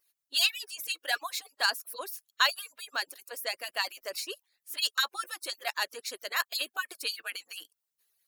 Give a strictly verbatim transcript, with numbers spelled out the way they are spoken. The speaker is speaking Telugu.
ఏవీజీసీ ప్రమోషన్ టాస్క్ ఫోర్స్, ఐఎండ్బీ మంత్రిత్వ శాఖ కార్యదర్శి శ్రీ అపూర్వ చంద్ర అధ్యక్షతన ఏర్పాటు చేయబడింది.